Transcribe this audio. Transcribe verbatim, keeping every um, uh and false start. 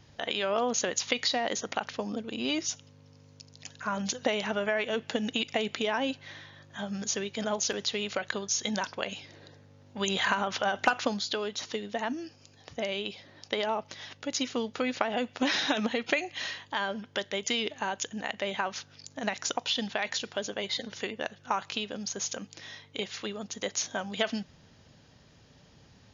U R L, so it's Figshare is the platform that we use, and they have a very open A P I, um, so we can also retrieve records in that way. We have uh, platform storage through them. They they are pretty foolproof, I hope. I'm hoping, um, but they do add an, they have an X option for extra preservation through the Archivum system if we wanted it. Um, we haven't